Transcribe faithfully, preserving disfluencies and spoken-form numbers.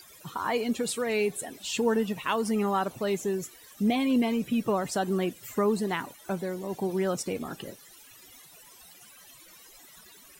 high interest rates and the shortage of housing in a lot of places, many, many people are suddenly frozen out of their local real estate market.